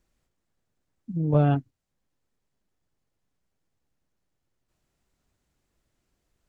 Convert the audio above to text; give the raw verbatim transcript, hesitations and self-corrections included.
वाह।